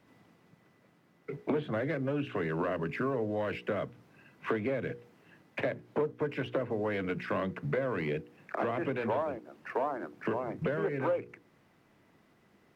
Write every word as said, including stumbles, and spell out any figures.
Listen, I got news for you, Robert. You're all washed up. Forget it. Put put your stuff away in the trunk, bury it, drop it in. I'm trying, I'm trying, I'm trying. Bury it. Break.